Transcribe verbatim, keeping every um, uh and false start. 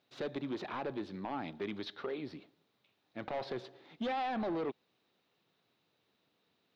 said that he was out of his mind, that he was crazy. And Paul says, yeah, I'm a little